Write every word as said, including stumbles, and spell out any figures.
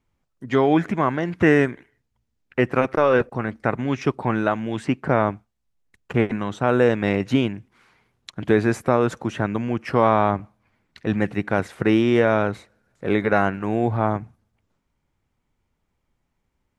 Yo últimamente he tratado de conectar mucho con la música que no sale de Medellín. Entonces he estado escuchando mucho a el Métricas Frías, el Granuja.